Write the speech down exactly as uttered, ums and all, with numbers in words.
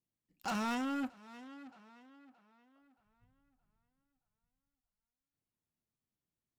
А?